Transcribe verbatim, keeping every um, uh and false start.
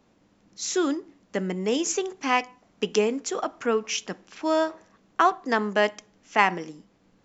Soon the menacing pack began to approach the poor outnumbered family.